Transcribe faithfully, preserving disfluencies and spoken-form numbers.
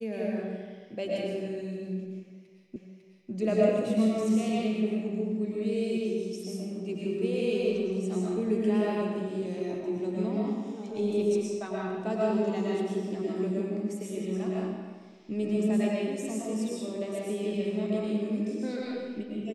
euh, bah, de, de la production industrielle qui ont beaucoup pollué et qui sont beaucoup développées. Et c'est un peu le cas des pays euh, en développement. Et bah, on ne peut pas demander la même chose en développement pour ces raisons-là. Mais donc, ça va être plus centré sur l'aspect vraiment économique.